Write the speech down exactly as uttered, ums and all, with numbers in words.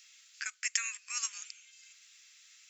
Копытом в голову.